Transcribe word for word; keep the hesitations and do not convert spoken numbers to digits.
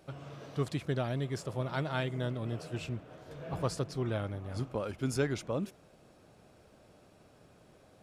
durfte ich mir da einiges davon aneignen und inzwischen auch was dazu lernen. Ja. Super, ich bin sehr gespannt.